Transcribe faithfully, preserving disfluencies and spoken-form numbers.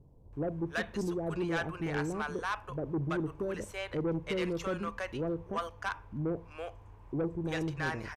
ladde sukkuni yaaduni e asnal labɗo badɗo duule seeɗa eɗen coyno kadi walka mo yaltinani